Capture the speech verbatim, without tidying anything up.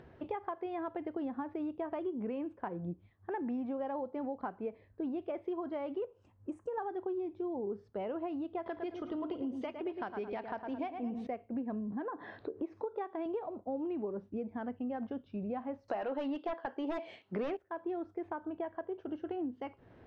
ये क्या खाते हैं यहाँ पे, देखो यहाँ से ये क्या खाएगी, ग्रेन्स खाएगी, है ना, बीज वगैरह होते हैं वो खाती है, तो ये कैसी हो जाएगी। इसके अलावा देखो ये जो स्पैरो है ये क्या करती है, छोटे मोटे इंसेक्ट भी खाती है, क्या खाती है, इंसेक्ट भी हम, है ना, तो इसको क्या कहेंगे, ओमनीवोरस। ये ध्यान रखेंगे आप, जो चिड़िया है स्पैरो है ये क्या खाती है, ग्रेन्स खाती है, उसके साथ में क्या खाती है, छोटे छोटे इंसेक्ट